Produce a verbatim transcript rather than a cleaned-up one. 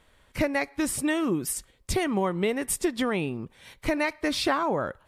Connect the snooze, ten more minutes to dream. Connect the shower,